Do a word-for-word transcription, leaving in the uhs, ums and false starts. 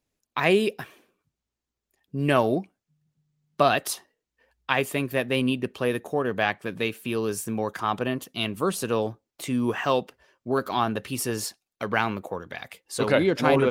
I no, but I think that they need to play the quarterback that they feel is the more competent and versatile to help work on the pieces around the quarterback. So okay. we are trying to